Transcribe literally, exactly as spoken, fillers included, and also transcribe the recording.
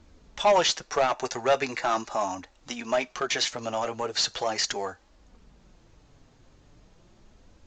Polish the prop with a rubbing compound that you might purchase from an automotive supply store.